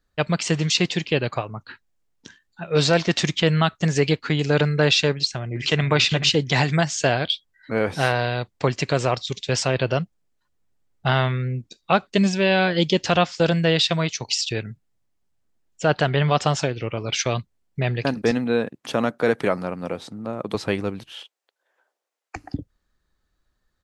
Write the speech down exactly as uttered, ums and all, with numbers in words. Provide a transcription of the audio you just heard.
Yapmak istediğim şey Türkiye'de kalmak. Ha, özellikle Türkiye'nin Akdeniz Ege kıyılarında yaşayabilirsem, hani ülkenin başına bir şey gelmezse eğer, Evet. e, politika zart zurt vesaireden, em, Akdeniz veya Ege taraflarında yaşamayı çok istiyorum. Zaten benim vatan sayılır oralar şu an, Yani memleket. benim de Çanakkale planlarım arasında. O da sayılabilir.